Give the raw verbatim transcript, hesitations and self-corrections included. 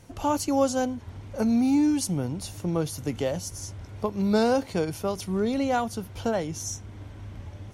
The party was an amusement for most of the guests, but Mirko felt really out of place.